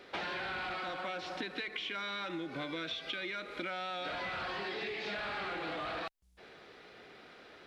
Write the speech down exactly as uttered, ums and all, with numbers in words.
तपस्तितिक्षानुभवश्च यत्र